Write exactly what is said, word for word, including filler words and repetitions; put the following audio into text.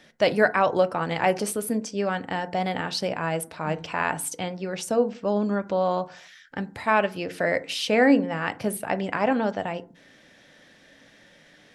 that your outlook on it. I just listened to you on uh, Ben and Ashley I's podcast, and you were so vulnerable. I'm proud of you for sharing that. Cause I mean, I don't know that I,